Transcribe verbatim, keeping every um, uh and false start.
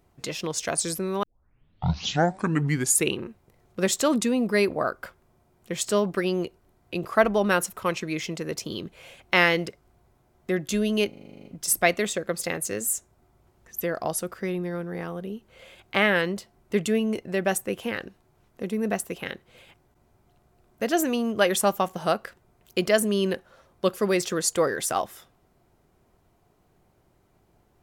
additional stressors in their life, it's not going to be the same. But they're still doing great work. They're still bringing incredible amounts of contribution to the team. And they're doing it despite their circumstances, because they're also creating their own reality. And they're doing their best they can. They're doing the best they can. That doesn't mean let yourself off the hook. It does mean look for ways to restore yourself.